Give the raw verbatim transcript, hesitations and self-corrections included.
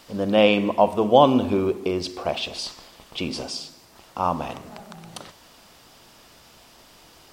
In the name of the one who is precious, Jesus. Amen.